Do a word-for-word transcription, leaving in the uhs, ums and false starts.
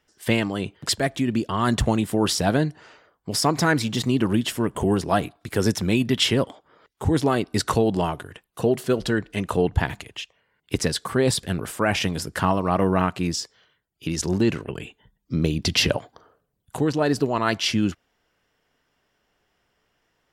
family expect you to be on twenty-four seven, well, sometimes you just need to reach for a Coors Light because it's made to chill. Coors Light is cold lagered, cold filtered, and cold packaged. It's as crisp and refreshing as the Colorado Rockies. It is literally made to chill. Coors Light is the one I choose.